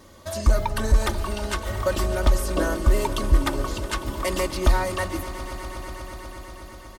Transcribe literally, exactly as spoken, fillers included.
Energy high, not